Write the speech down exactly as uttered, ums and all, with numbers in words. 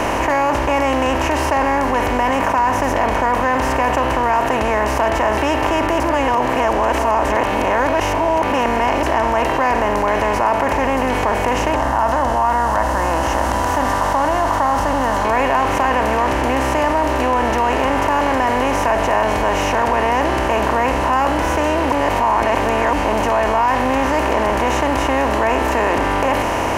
Trails in a nature center with many classes and programs scheduled throughout the year, such as beekeeping, and Lake Redmond, where there's opportunity for fishing and other water recreation. Since Colonial Crossing is right outside of York, New Salem, you'll enjoy in-town amenities such as the Sherwood Inn, a great pub scene, enjoy live music in addition to great food. If